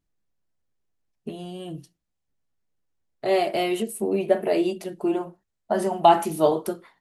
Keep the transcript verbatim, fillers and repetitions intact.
Sim. É, é, eu já fui, dá pra ir tranquilo, fazer um bate e volta.